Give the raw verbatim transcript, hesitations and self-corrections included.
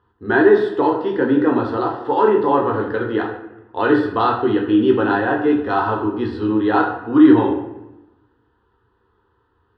میں نے اسٹاک کی کمی کا مسئلہ فوری طور پر حل کر دیا اور اس بات کو یقینی بنایا کہ گاہکوں کی ضروریات پوری ہوں۔